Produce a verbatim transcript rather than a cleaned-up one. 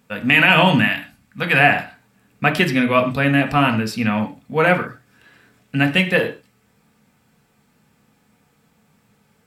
Like, man, I own that. Look at that. My kid's going to go out and play in that pond, this, you know, whatever. And I think that